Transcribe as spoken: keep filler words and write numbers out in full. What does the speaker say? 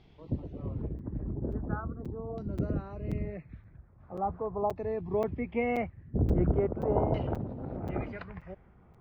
बहुत मजा हो रहा है। ये सामने जो नज़र आ रहे हैं अल्लाह आपको भला करे, ब्रॉड पिक है, ये केटू है, ये